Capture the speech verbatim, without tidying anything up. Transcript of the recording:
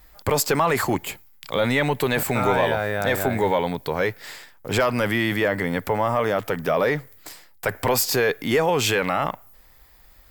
Proste mali chuť, len jemu to nefungovalo. Aj, aj, aj, nefungovalo aj. mu to, hej. Žiadne Viagry nepomáhali a tak ďalej. Tak proste jeho žena